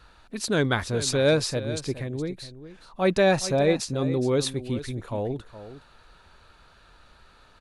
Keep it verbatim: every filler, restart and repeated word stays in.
"It's no matter, no sir," matter, said Mister Kenwigs. "I dare say it's none the worse for keeping cold."